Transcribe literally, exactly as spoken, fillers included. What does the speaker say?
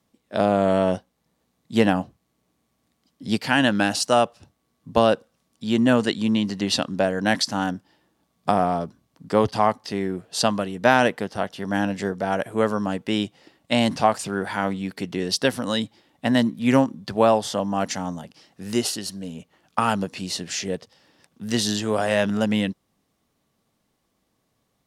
uh, you know, you kind of messed up, but you know that you need to do something better next time. Uh, go talk to somebody about it. Go talk to your manager about it, whoever it might be, and talk through how you could do this differently. And then you don't dwell so much on like, this is me. I'm a piece of shit. This is who I am. Let me in.